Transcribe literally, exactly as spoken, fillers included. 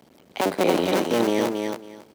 and create a healthy meal